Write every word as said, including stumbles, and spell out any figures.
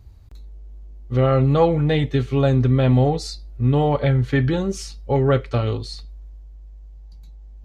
There are no native land mammals, nor amphibians or reptiles.